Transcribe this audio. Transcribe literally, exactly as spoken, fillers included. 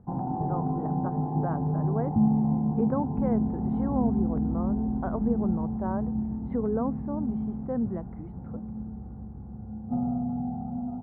dans la partie basse à l'ouest, et d'enquête géo-environnementale sur l'ensemble du système de lacustre.